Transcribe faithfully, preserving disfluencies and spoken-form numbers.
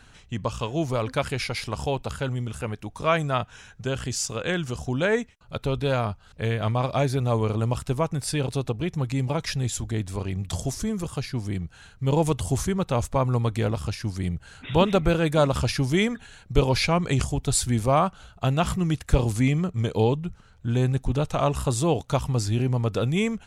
ייבחרו, ועל כך יש השלכות החל ממלחמת אוקראינה, דרך ישראל וכולי. אתה יודע, אמר אייזנהאואר, למכתבת נשיא ארצות הברית מגיעים רק שני סוגי דברים, דחופים וחשובים. מרוב הדחופים אתה אף פעם לא מגיע לחשובים. בוא נדבר רגע על החשובים, בראשם איכות הסביבה. אנחנו מתקרבים מאוד לנקודת העל חזור, כך מזהירים המדענים,